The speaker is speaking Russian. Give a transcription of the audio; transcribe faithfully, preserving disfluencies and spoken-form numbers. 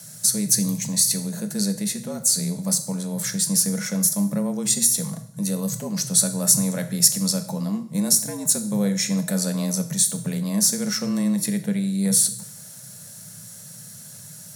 своей циничности выход из этой ситуации, воспользовавшись несовершенством правовой системы. Дело в том, что согласно европейским законам, иностранец, отбывающий наказание за преступления, совершенные на территории ЕС,